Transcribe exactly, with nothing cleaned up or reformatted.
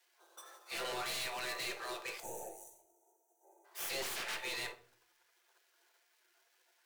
io morivole dei propri senza vedere